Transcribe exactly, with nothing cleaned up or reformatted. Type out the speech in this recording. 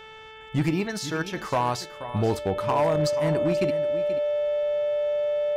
You could even search across multiple columns, and we could